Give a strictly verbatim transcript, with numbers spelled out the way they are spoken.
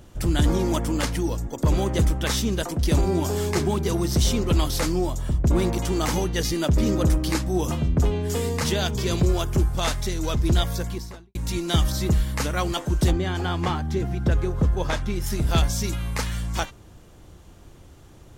Tunanyimwa tunajua, kwa pamoja tutashinda tukiamua. Umoja uwezi shindwa na wasanua, wengi tuna hoja zinapingwa tukiibua. Jaa kiamua tupate, wa binafsi kisaliti nafsi, dharau na kutemeana mate, vitageuka kwa hadithi hasi.